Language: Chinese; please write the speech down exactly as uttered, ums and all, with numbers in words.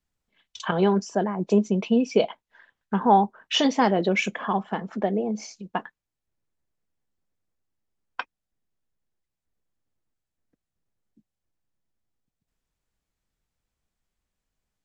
常用词来进行听写，然后剩下的就是靠反复的练习吧。